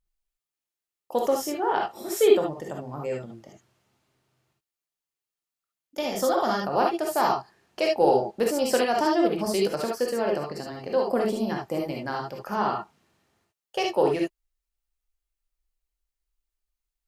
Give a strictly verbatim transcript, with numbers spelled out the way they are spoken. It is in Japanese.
今年は欲しいと思ってたもんあげようと思って。で、その子なんか割とさ、結構別にそれが誕生日に欲しいとか直接言われたわけじゃないけど、これ気になってんねんなとか、結構言っ